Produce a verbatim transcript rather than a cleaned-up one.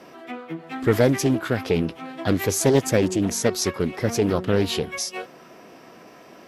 preventing cracking and facilitating subsequent cutting operations.